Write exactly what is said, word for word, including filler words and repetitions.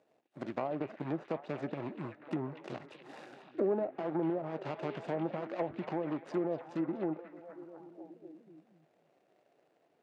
über die Wahl des Ministerpräsidenten ging glatt. Ohne eigene Mehrheit hat heute Vormittag auch die Koalition aus C D U und